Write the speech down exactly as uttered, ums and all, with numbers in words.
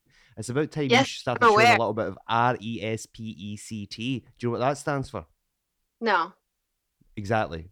It's about time yes, you started showing a little bit of R E S P E C T. Do you know what that stands for? No. Exactly.